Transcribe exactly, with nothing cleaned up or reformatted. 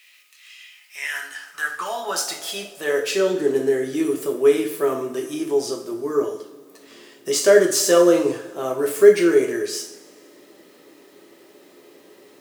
And their goal was to keep their children and their youth away from the evils of the world. They started selling uh, refrigerators